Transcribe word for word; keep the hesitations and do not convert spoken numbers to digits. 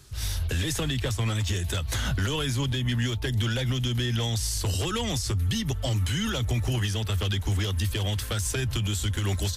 Les syndicats s'en inquiètent. Le réseau des bibliothèques de l'Agglo de Baie lance, relance Bible en bulle, un concours visant à faire découvrir différentes facettes de ce que l'on considère